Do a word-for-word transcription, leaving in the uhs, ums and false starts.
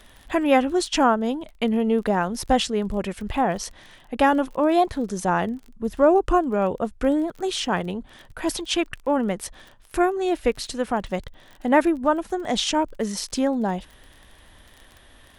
Henrietta was charming in her new gown, specially imported from Paris, a gown of oriental design, with row upon row of brilliantly shining, crescent-shaped ornaments firmly affixed to the front of it, and every one of them as sharp as a steel knife.